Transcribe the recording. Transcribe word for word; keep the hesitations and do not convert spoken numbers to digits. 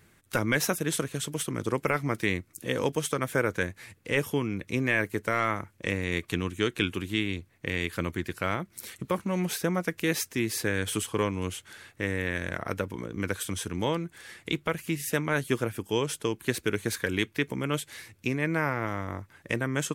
Τα μέσα ασθενείς τροχιάς όπως το μετρό πράγματι, ε, όπως το αναφέρατε, έχουν, είναι αρκετά ε, καινούριο και λειτουργεί ε, ικανοποιητικά. Υπάρχουν όμως θέματα και στις, ε, στους χρόνους ε, αντα, μεταξύ των σειρμών. Υπάρχει θέμα γεωγραφικό στο ποιες περιοχές καλύπτει. Επομένως, είναι ένα, ένα μέσο